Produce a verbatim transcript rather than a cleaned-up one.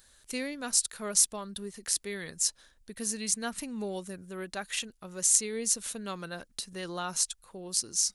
Theory must correspond with experience, because it is nothing more than the reduction of a series of phenomena to their last causes.